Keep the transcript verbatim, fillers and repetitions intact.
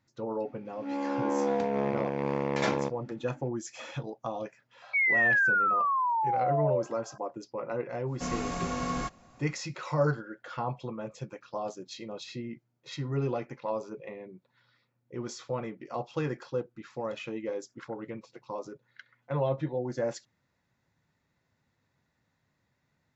door open now because you know that's one thing. Jeff always uh, like laughs, and you know you know everyone always laughs about this, but I, I always say Dixie Carter complimented the closet. You know she she really liked the closet, and it was funny. I'll play the clip before I show you guys before we get into the closet. And a lot of people always ask